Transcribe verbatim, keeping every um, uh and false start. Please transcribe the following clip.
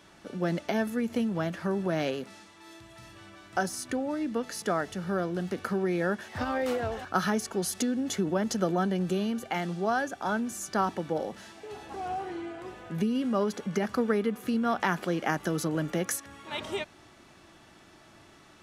when everything went her way. A storybook start to her Olympic career. How are you? A high school student who went to the London Games and was unstoppable. The most decorated female athlete at those Olympics. I can't